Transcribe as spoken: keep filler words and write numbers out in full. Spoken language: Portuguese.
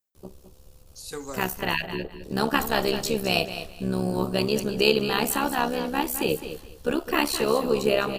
castrado, não castrado ele tiver no organismo dele, mais saudável ele vai ser. Pro cachorro, geralmente